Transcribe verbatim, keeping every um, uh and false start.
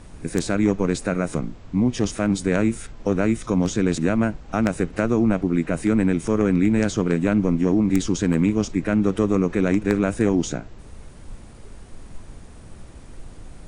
necesario por esta razón. Muchos fans de Ive, o Dive como se les llama, han aceptado una publicación en el foro en línea sobre Jan von Young y sus enemigos picando todo lo que la Hitler hace o usa.